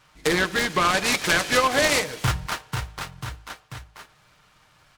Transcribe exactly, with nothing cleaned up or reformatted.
Everybody clap your hands.